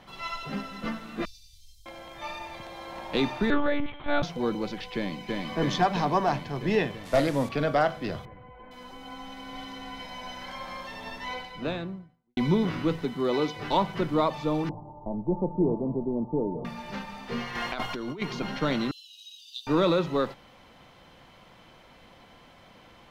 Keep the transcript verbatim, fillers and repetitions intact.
A prearranged password was exchanged. امشب هوا مهتابیه. ولی ممکنه برف بیاد. Then he moved with the guerrillas off the drop zone and disappeared into the interior. After weeks of training, guerrillas were